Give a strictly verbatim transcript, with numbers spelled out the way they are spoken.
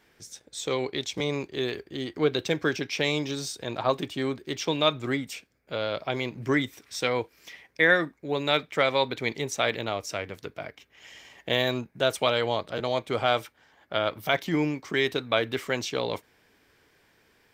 So it means uh, it, with the temperature changes and altitude, it should not breathe. Uh, I mean, breathe. So air will not travel between inside and outside of the bag. And that's what I want. I don't want to have a vacuum created by differential of